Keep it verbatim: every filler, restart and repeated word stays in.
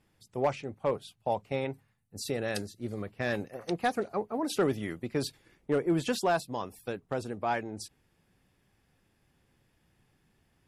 the Washington Post's Paul Kane and C N N's Eva McKen. And Catherine, I, I want to start with you because, you know, it was just last month that President Biden's